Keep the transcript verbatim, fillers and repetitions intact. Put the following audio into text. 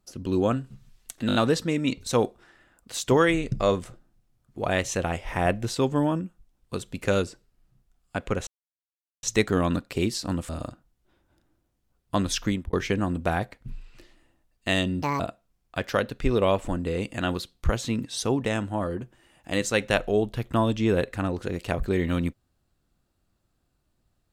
It's the blue one. And now this made me... So the story of why I said I had the silver one was because I put a sticker on the case, on the uh, on the screen portion, on the back. And uh, I tried to peel it off one day, and I was pressing so damn hard. And it's like that old technology that kind of looks like a calculator, you know, when you